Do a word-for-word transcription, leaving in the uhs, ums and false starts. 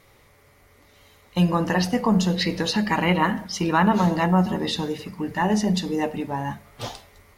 En contraste con su exitosa carrera, Silvana Mangano atravesó dificultades en su vida privada.